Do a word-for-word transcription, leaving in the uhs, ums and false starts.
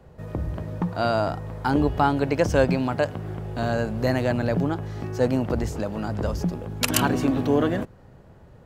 අංග උපාංග ටික සර්ගෙන් මට දැනගන්න ලැබුණා. සර්ගෙන් උපදෙස් ලැබුණා අද දවස් තුල. හරි සින්දු තෝරගෙන